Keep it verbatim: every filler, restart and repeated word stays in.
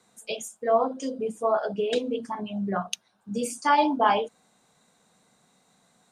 Explore to before again becoming blocked, this time by